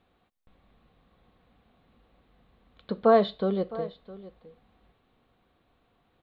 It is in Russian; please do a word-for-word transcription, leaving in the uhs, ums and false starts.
тупая что ли ты